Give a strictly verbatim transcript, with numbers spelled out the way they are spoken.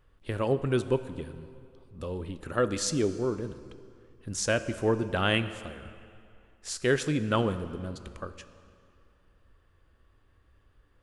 He had opened his book again, though he could hardly see a word in it, and sat before the dying fire, scarcely knowing of the men's departure.